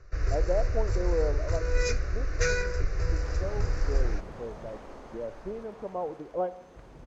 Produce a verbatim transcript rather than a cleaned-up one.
At that point, they were like, this, this is so scary because like, yeah, seeing them come out with the, like.